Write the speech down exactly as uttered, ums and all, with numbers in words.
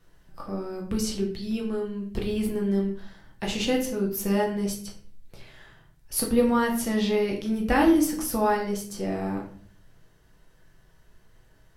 быть любимым, признанным, ощущать свою ценность. Сублимация же генитальной сексуальности